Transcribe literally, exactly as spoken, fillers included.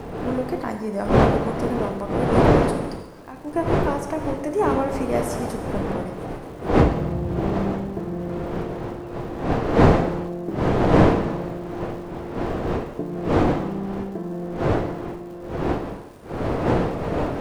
ওগুলোকে লাগিয়ে দেওয়া হবে, উপর থেকে লম্বা করে পর্যন্ত। কাকুকে এখন কাজটা করতে দিয়ে আবার ফিরে আসছি কিছুক্ষণ পরে।